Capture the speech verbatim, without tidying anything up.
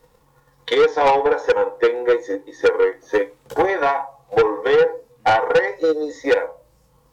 que esa obra se mantenga y se, y se, re, se pueda volver a reiniciar.